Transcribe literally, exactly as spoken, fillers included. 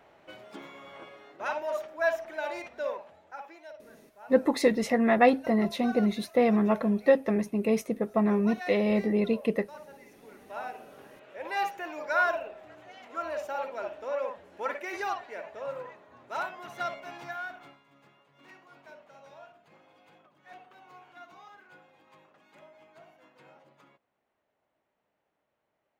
Lõpuks jõudis Helme väiteni, et Schengeni süsteem on lakanud töötamast ning Eesti peab panema mitte E L I riikide